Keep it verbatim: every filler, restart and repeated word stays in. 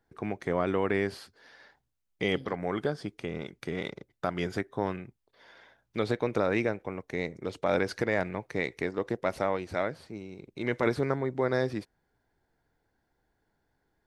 como qué valores eh, Sí. promulgas y que, que también se con, no se contradigan con lo que los padres crean, ¿no? Que, que es lo que pasa hoy, ¿sabes? Y, y me parece una muy buena decisión.